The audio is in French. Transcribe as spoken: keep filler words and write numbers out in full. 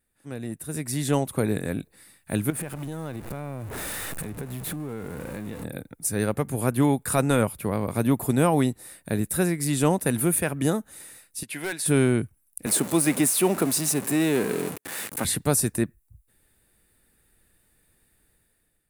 Mais elle est très exigeante, quoi. Elle, elle, elle veut faire bien, elle est pas, elle est pas du tout. Euh, elle, ça ira pas pour Radio Crooner, tu vois. Radio Crooner, oui. Elle est très exigeante, elle veut faire bien. Si tu veux, elle se, elle se pose des questions comme si c'était. Enfin, euh, je sais pas, c'était.